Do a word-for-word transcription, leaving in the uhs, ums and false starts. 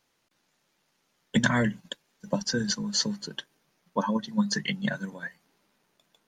In Ireland, the butter is always salted, while how would you want it any other way?